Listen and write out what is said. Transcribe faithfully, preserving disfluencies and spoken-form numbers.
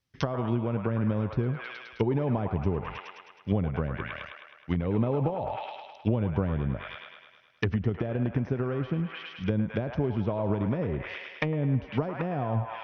probably wanted Brandon Miller too, but we know Michael Jordan wanted Brandon Miller. We know LaMelo Ball wanted Brandon Miller. If you took that into consideration, then that choice was already made. And right now,